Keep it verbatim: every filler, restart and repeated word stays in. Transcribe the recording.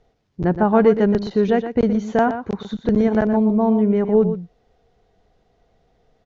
La parole est à Monsieur Jacques Pélissard, pour soutenir l'amendement numéro